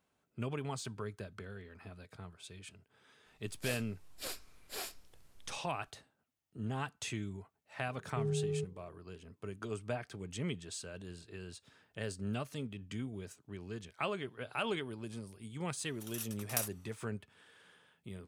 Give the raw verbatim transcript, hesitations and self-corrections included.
Nobody wants to break that barrier and have that conversation. It's been taught not to have a conversation about religion, but it goes back to what Jimmy just said, is is it has nothing to do with religion. I look at I look at religion, you want to say religion, you have the different, you know,